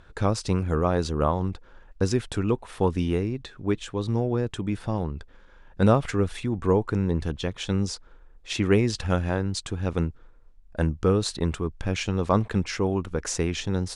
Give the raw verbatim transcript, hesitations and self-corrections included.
casting her eyes around, as if to look for the aid which was nowhere to be found, and after a few broken interjections she raised her hands to heaven, and burst into a passion of uncontrolled vexation and